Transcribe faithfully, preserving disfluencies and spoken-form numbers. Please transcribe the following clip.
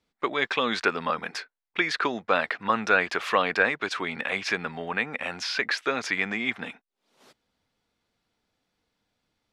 but we're closed at the moment. Please call back Monday to Friday between eight in the morning and six thirty in the evening.